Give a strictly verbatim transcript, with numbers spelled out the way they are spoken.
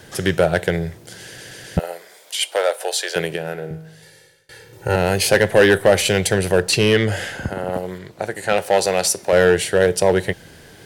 to be back and uh, just play that full season again. And uh, second part of your question in terms of our team, um, I think it kind of falls on us, the players, right? It's all we can.